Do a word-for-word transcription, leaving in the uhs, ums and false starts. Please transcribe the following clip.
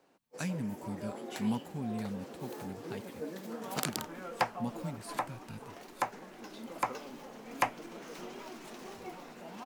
ꯑꯩꯅ ꯃꯈꯣꯏꯗ ꯃꯈꯣꯜ ꯌꯥꯝꯅ ꯊꯣꯛꯇꯅꯕ ꯍꯥꯏꯈ꯭ꯔꯦ, ꯑꯗꯨꯕꯨ ꯃꯈꯣꯏꯅ ꯁꯨꯛꯇꯥ ꯇꯥꯗꯦ꯫